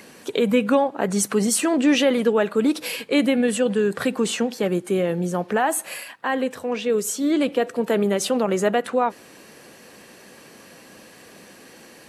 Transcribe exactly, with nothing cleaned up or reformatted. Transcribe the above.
et des gants à disposition, du gel hydroalcoolique et des mesures de précaution qui avaient été mises en place. À l'étranger aussi, les cas de contamination dans les abattoirs.